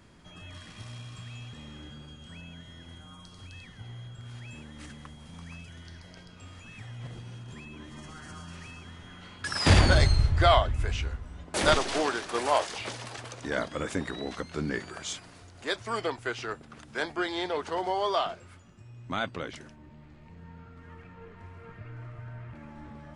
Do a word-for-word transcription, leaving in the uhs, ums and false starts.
God, Fisher. That aborted the launch. Yeah, but I think it woke up the neighbors. Get through them, Fisher. Then bring in Otomo alive. My pleasure.